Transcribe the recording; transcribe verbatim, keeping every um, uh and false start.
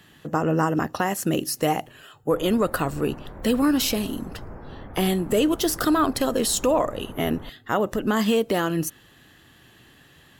About a lot of my classmates that were in recovery, they weren't ashamed. And they would just come out and tell their story. And I would put my head down and